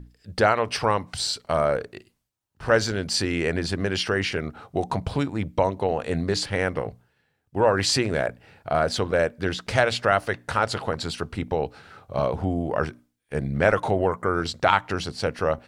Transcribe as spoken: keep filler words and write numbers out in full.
Donald Trump's uh, presidency and his administration will completely bungle and mishandle. We're already seeing that, uh, so that there's catastrophic consequences for people uh, who are and medical workers, doctors, et cetera,